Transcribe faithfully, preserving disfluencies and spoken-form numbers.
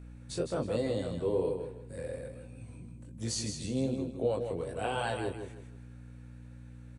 Você também andou é, decidindo contra o erário.